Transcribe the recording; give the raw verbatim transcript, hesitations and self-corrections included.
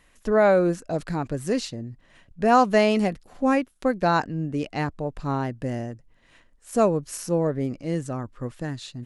throes of composition, Belvane had quite forgotten the apple pie bed. So absorbing is our profession.